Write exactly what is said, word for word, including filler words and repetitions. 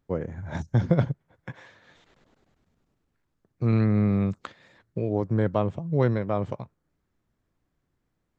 会。嗯，我没办法，我也没办法。